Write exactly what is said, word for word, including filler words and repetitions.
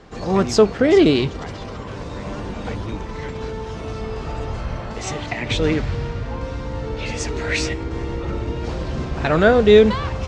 Oh, it's so pretty. Is it actually a... It is a person. I don't know, dude.